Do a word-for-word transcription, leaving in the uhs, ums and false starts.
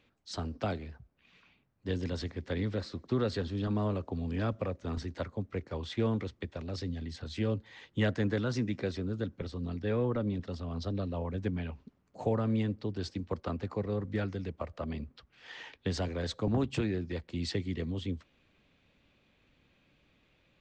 Santague. Desde la Secretaría de Infraestructura se hace un llamado a la comunidad para transitar con precaución, respetar la señalización y atender las indicaciones del personal de obra mientras avanzan las labores de mejoramiento de este importante corredor vial del departamento. Les agradezco mucho y desde aquí seguiremos informando.